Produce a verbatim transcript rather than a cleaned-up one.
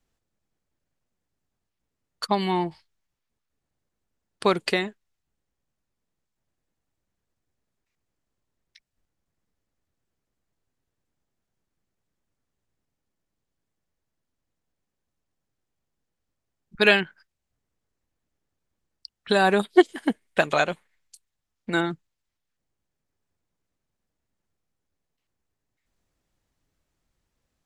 ¿Cómo? ¿Por qué? Pero, claro, tan raro. No.